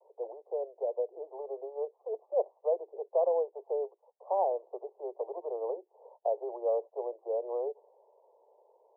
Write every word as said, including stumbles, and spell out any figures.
the weekend uh, that is Lunar New Year, it shifts, right? It's, it's not always the same time, so this year it's a little bit early. Uh, here we are still in January.